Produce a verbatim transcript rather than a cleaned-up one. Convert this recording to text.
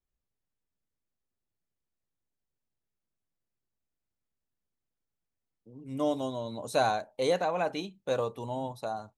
No, no, no, no. O sea, ella te habla a ti, pero tú no, o sea,